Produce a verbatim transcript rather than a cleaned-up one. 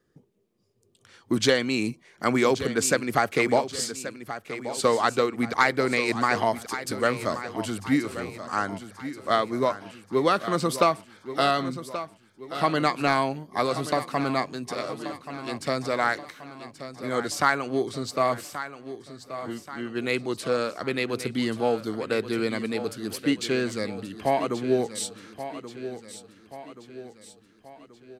with J M E, and we opened the seventy-five K box. So I don't, we, I donated my half to, to Grenfell, which was beautiful, and uh, we got, we're working on some stuff um, coming up now. I got some stuff coming up in, in terms of like, you know, the silent walks and stuff. We've, we've been able to, I've been able to be involved with what they're doing. I've been able to give speeches and be part of the walks.